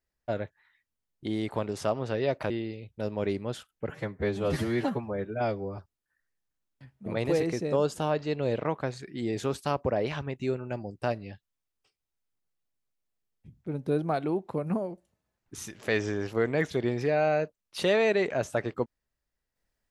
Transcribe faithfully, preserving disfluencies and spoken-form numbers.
Y cuando estábamos allá casi nos morimos porque empezó a subir como el agua. No Imagínense puede que ser. todo estaba lleno de rocas y eso estaba por ahí ja, metido en una montaña. Pero entonces maluco, ¿no? Sí, pues fue una experiencia chévere hasta que